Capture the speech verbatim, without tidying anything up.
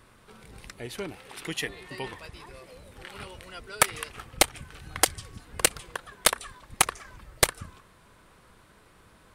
Ahí suena, escuchen un poco. Uno, uno aplaude y...